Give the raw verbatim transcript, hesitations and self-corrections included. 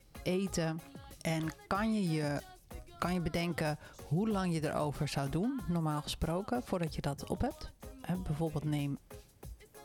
eten. En kan je, je, kan je bedenken hoe lang je erover zou doen, normaal gesproken, voordat je dat op hebt? Uh, bijvoorbeeld neem